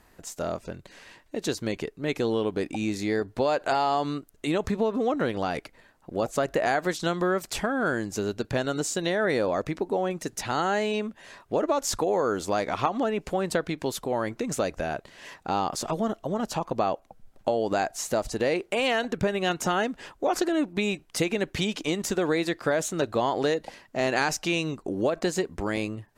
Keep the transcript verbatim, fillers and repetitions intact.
stuff, and it just make it make it a little bit easier. But um you know, people have been wondering, like, what's like the average number of turns? Does it depend on the scenario? Are people going to time? What about scores? Like, how many points are people scoring? Things like that. Uh, so I want I want to talk about all that stuff today. And depending on time, we're also going to be taking a peek into the Razor Crest and the Gauntlet and asking, what does it bring